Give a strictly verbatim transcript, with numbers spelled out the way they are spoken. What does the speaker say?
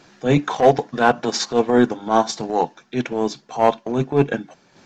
They called that discovery the masterwork. It was part liquid and